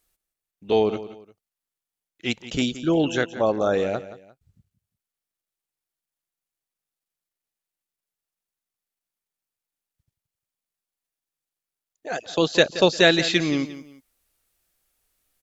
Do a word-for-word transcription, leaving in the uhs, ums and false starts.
Doğru. E, keyifli olacak vallahi ya. Yani sosyal, sosyalleşir miyim?